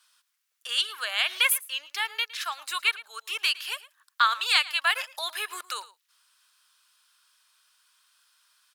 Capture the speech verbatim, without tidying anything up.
এই wireless internet সংযোগের গতি দেখে আমি একেবারে অভিভূত।